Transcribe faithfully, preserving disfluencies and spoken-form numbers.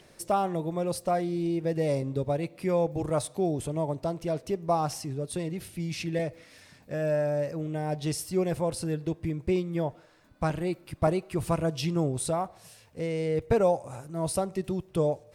Quest'anno come lo stai vedendo? Parecchio burrascoso, no? Con tanti alti e bassi, situazione difficile, eh, una gestione forse del doppio impegno parecchio, parecchio farraginosa, eh, però nonostante tutto